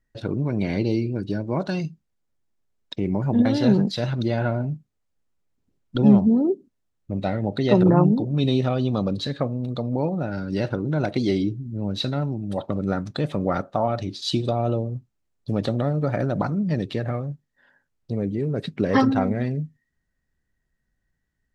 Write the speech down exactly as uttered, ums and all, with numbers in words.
thưởng văn nghệ đi rồi cho vote ấy, thì mỗi phòng ban sẽ Ừ. sẽ tham gia thôi, đúng Ừ không? hứ. Mình tạo ra một cái giải Cũng thưởng đúng. cũng mini thôi, nhưng mà mình sẽ không công bố là giải thưởng đó là cái gì, nhưng mà sẽ nói, hoặc là mình làm cái phần quà to thì siêu to luôn, nhưng mà trong đó có thể là bánh hay này kia thôi, nhưng mà dưới là khích lệ tinh thần tham ấy.